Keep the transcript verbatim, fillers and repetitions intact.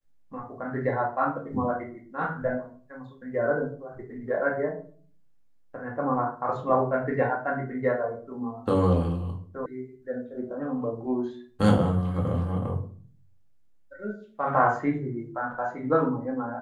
melakukan kejahatan tapi malah difitnah dan masuk penjara, dan setelah di penjara dia ternyata malah harus melakukan kejahatan di penjara itu malah. Oh. Dan ceritanya memang bagus. Uh, uh, uh, uh. Terus fantasi sih, fantasi juga lumayan lah.